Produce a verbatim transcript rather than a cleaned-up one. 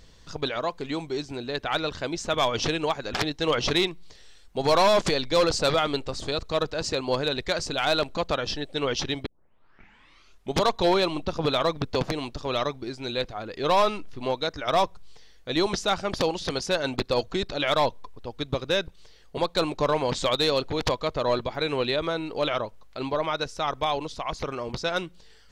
منتخب العراق اليوم باذن الله تعالى الخميس سبعة وعشرين واحد ألفين واثنين وعشرين مباراه في الجوله السابعه من تصفيات قاره اسيا المؤهله لكاس العالم قطر ألفين واثنين وعشرين. مباراه قويه لمنتخب العراق، بالتوفيق لمنتخب العراق باذن الله تعالى. ايران في مواجهه العراق اليوم الساعه خمسة ونص مساء بتوقيت العراق وتوقيت بغداد ومكه المكرمه والسعوديه والكويت وقطر والبحرين واليمن والعراق. المباراه معادة الساعه أربعة ونص عصرا او مساء